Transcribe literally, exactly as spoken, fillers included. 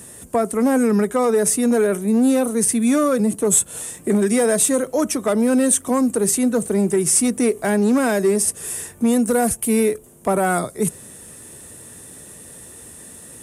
Patronal en el mercado de Hacienda La Rinier recibió en estos en el día de ayer ocho camiones con trescientos treinta y siete animales, mientras que para